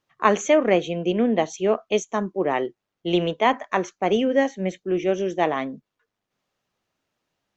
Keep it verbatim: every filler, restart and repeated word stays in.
El seu règim d'inundació és temporal, limitat als períodes més plujosos de l'any.